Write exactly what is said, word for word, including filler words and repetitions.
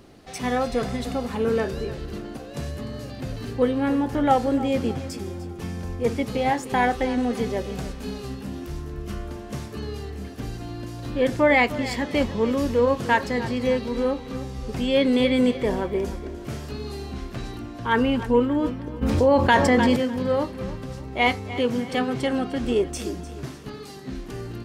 ছাড়াও যথেষ্ট ভালো লাগবে। পরিমাণ মতো লবণ দিয়ে দিচ্ছি, এতে পেঁয়াজ তাড়াতাড়ি মজে যাবে। এরপর একই সাথে হলুদ ও কাঁচা জিরে গুঁড়ো দিয়ে নেড়ে নিতে হবে। আমি হলুদ ও কাঁচা জিরে গুঁড়ো এক টেবিল চামচের মতো দিয়েছি।